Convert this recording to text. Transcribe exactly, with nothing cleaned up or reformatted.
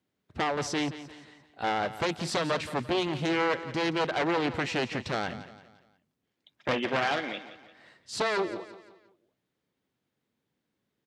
policy. Uh, thank you so much for being here, David. I really appreciate your time. Thank you for having me. So,